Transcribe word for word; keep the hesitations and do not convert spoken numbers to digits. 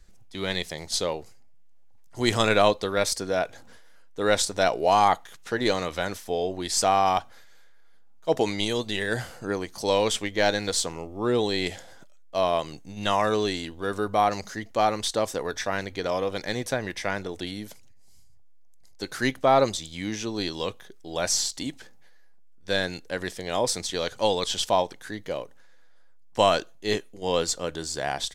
do anything. So we hunted out the rest of that the rest of that walk pretty uneventful. We saw a couple mule deer really close. We got into some really um, gnarly river bottom, creek bottom stuff that we're trying to get out of. And anytime you're trying to leave, the creek bottoms usually look less steep than everything else. And so you're like, oh, let's just follow the creek out. But it was a disaster.